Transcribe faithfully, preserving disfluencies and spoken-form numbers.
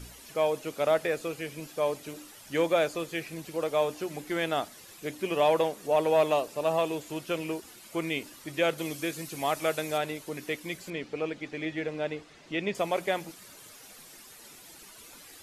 కావచ్చు, karate associations కావచ్చు, yoga association నుంచి కూడా కావచ్చు, ముఖ్యమైన వ్యక్తులు రావడం, వాళ్ళ వాళ్ళ సలహాలు సూచనలు, కొన్ని విద్యార్థులను ఉద్దేశించి మాట్లాడడం కానీ, కొన్ని టెక్నిక్స్ని పిల్లలకి తెలియజేయడం కానీ, ఇవన్నీ సమ్మర్ క్యాంప్